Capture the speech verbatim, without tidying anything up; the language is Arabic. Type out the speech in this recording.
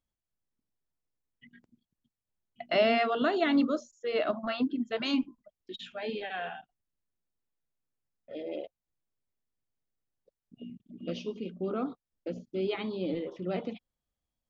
آه والله يعني بص، هما يمكن زمان كنت شوية آه بشوف الكورة، بس يعني في الوقت الحالي